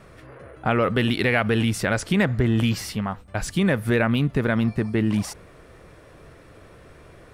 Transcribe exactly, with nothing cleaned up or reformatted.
Allora, belli raga, bellissima. La skin è bellissima. La skin è veramente, veramente bellissima.